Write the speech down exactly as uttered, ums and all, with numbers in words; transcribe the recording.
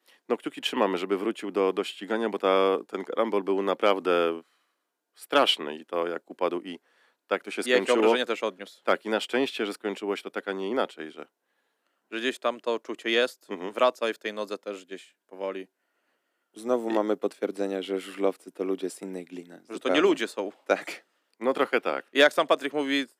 No kciuki trzymamy, żeby wrócił do, do ścigania, bo ta, ten karambol był naprawdę straszny i to jak upadł i tak to się skończyło. I jakie obrażenia też odniósł. Tak, i na szczęście, że skończyło się to tak, a nie inaczej, że... Że gdzieś tam to czucie jest, mhm. wraca i w tej nodze też gdzieś powoli. Znowu I... mamy potwierdzenie, że żużlowcy to ludzie z innej gliny. Że zupełnie. To nie ludzie są. Tak. No trochę tak. I jak sam Patryk mówi,